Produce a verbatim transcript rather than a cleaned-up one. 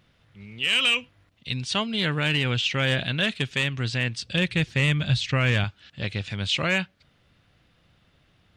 Yellow. Insomnia Radio Australia and Erk F M presents Erk F M Australia. Erk F M Australia.